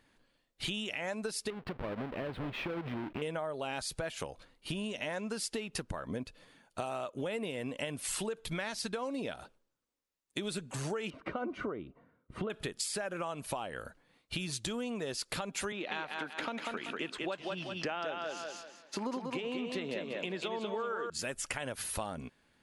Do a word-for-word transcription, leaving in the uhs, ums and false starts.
He and the State Department, as we showed you in our last special, he and the State Department uh, went in and flipped Macedonia. It was a great country. Flipped it, set it on fire. He's doing this country after country. country. It's, it's what, what he, he does. does. It's a little, it's a little game, game to him, to him in his, in own, his own words. words. That's kind of fun.